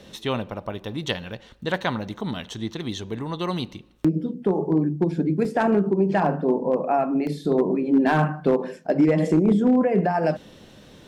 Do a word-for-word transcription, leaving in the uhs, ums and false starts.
gestione per la parità di genere della Camera di Commercio di Treviso Belluno Dolomiti. In tutto il corso di quest'anno il Comitato ha messo in atto diverse misure, dalla